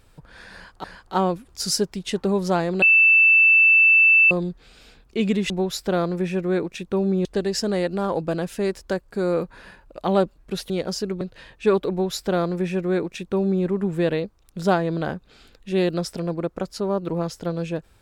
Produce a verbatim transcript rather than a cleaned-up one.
A co se týče toho vzájemného, um, i když obou stran vyžaduje určitou míru, tedy se nejedná o benefit, tak ale prostě je asi dobré, že od obou stran vyžaduje určitou míru důvěry vzájemné, že jedna strana bude pracovat, druhá strana, že